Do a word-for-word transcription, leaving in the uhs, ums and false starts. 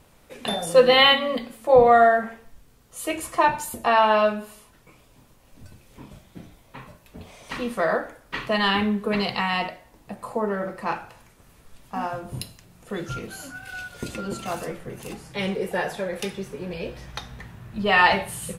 So then for six cups of kefir, then I'm going to add a quarter of a cup of fruit juice. So the strawberry fruit juice. And is that strawberry fruit juice that you made? Yeah, it's